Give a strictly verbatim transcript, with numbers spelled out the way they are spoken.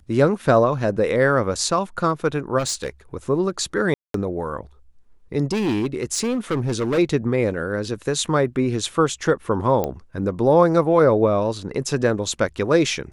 The young fellow had the air of a self-confident rustic with little experience in the world. Indeed, it seemed from his elated manner as if this might be his first trip from home, and the blowing of oil wells an incidental speculation.